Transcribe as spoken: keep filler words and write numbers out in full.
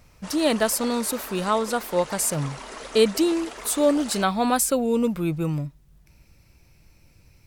Din da so no nso firi Hausafoɔ kasa mu. Edin tuo no gyina hɔ ma sɛ wo no biribi mu.